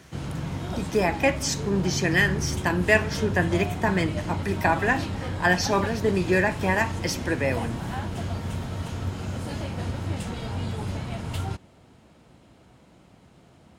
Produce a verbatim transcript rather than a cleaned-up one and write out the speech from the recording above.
I que aquests condicionants també resulten directament aplicables a les obres de millora que ara es preveuen.